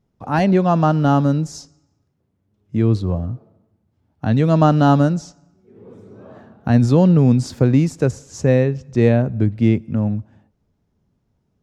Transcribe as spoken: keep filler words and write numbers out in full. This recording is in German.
Ein junger Mann namens Josua. Ein junger Mann namens Josua. Ein Sohn Nuns verließ das Zelt der Begegnung